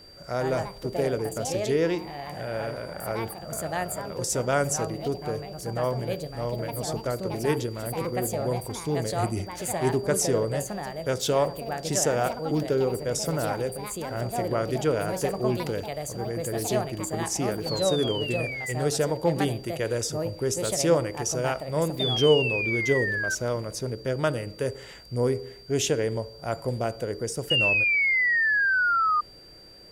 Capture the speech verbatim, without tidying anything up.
alla tutela dei passeggeri, all'osservanza di tutte le norme, norme non soltanto di legge ma anche quelle di buon costume e di educazione, perciò ci sarà ulteriore personale, anche guardie giurate, oltre ovviamente agli agenti di polizia, alle forze dell'ordine, e noi siamo convinti che adesso con questa azione, che sarà non di un giorno o due giorni, ma sarà un'azione permanente, noi riusciremo a combattere questo fenomeno.